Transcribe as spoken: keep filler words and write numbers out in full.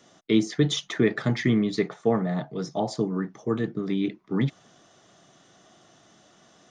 A switch to a country music format was also reportedly briefly considered.